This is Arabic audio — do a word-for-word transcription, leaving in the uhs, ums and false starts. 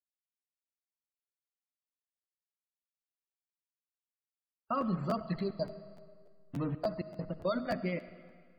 اه بالظبط كده. بالظبط كده. طب بقول لك ايه،